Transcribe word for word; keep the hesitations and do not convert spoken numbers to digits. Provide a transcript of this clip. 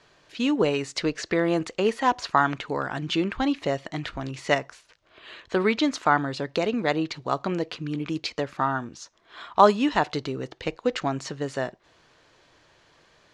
Few ways to experience ASAP's farm tour on June twenty-fifth and twenty-sixth. The region's farmers are getting ready to welcome the community to their farms. All you have to do is pick which ones to visit.